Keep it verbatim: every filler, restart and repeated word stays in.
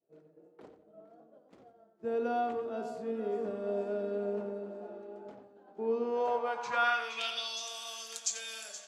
دلم اسیره برو به کربلا که